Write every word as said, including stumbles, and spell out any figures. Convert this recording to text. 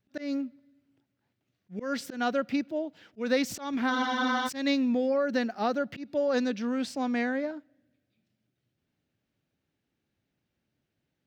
something worse than other people? Were they somehow sinning more than other people in the Jerusalem area?